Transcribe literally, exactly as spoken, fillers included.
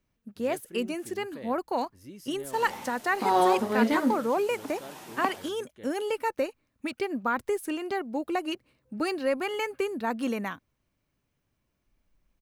Gas agency ᱨᱮᱱ ᱦᱚᱲ ᱠᱚ ᱤᱧ ᱥᱟᱞᱟᱜ ᱪᱟᱪᱟᱨᱦᱟᱫ ᱥᱟᱹᱦᱤᱡ ᱠᱟᱛᱷᱟ ᱠᱚ ᱨᱚᱲ ᱞᱮᱫᱛᱮ ᱟᱨ ᱤᱧ ᱟᱹᱱ ᱞᱮᱠᱟᱛᱮ ᱢᱤᱫᱴᱟᱝ ᱵᱟᱹᱲᱛᱤ ᱥᱤᱞᱤᱱᱰᱟᱨ ᱵᱩᱠ ᱞᱟᱹᱜᱤᱫ ᱵᱟᱹᱧ ᱨᱮᱵᱮᱱ ᱞᱮᱱᱛᱮᱧ ᱨᱟᱹᱜᱤ ᱞᱮᱱᱟ ᱾